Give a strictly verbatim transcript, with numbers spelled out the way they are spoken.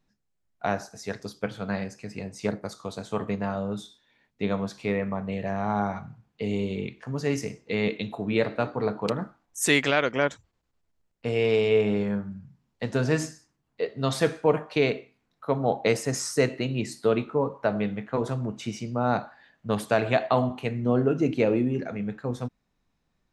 a s- ciertos personajes que hacían ciertas cosas ordenados, digamos que de manera, eh, ¿cómo se dice? Eh, encubierta por la corona. Sí, claro, claro. Eh, entonces, eh, no sé por qué, como ese setting histórico también me causa muchísima nostalgia, aunque no lo llegué a vivir, a mí me causa